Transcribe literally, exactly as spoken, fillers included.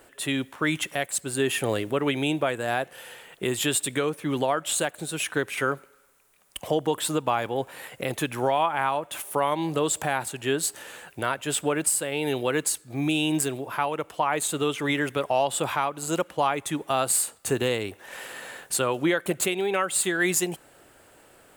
to preach expositionally. What do we mean by that? Is just to go through large sections of Scripture, whole books of the Bible, and to draw out from those passages, not just what it's saying and what it means and how it applies to those readers, but also how does it apply to us today. So we are continuing our series in